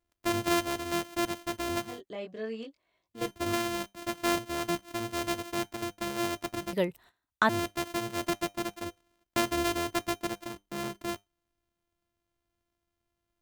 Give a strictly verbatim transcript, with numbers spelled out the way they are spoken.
ലൈബ്രറിയിൽ ലഭ്യമാകുന്ന